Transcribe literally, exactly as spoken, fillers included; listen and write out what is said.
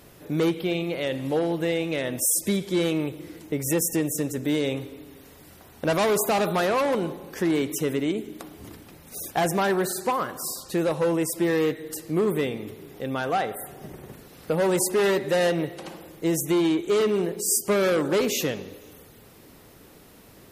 making and molding and speaking existence into being. And I've always thought of my own creativity as my response to the Holy Spirit moving in my life. The Holy Spirit then is the inspiration